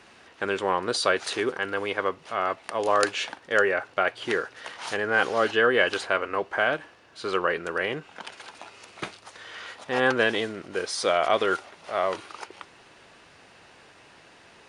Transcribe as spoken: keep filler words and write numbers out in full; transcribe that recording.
and there's one on this side too, and then we have a, uh, a large area back here. And in that large area I just have a notepad. This is a Write in the Rain. And then in this uh, other uh,